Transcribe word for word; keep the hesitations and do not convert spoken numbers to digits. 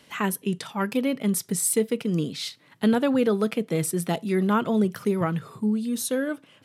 has a targeted and specific niche. Another way to look at this is that you're not only clear on who you serve,